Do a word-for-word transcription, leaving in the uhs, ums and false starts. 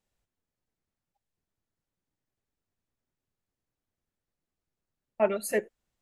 Claro, se